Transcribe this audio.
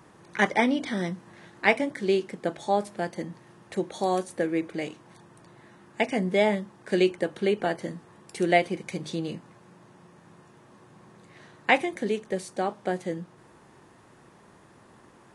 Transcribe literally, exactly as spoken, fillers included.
At any time, I can click the pause button to pause the replay. I can then click the play button to let it continue. I can click the stop button